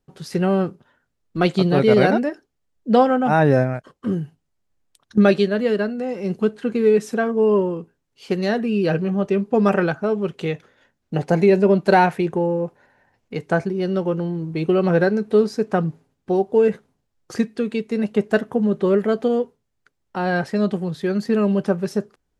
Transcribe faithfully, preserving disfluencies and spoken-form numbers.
pues, sino ¿Auto de maquinaria carrera? grande. No, no, no. Ah, ya. Maquinaria grande encuentro que debe ser algo genial y al mismo tiempo más relajado porque no estás lidiando con tráfico, estás lidiando con un vehículo más grande, entonces tampoco es, siento que tienes que estar como todo el rato haciendo tu función, sino muchas veces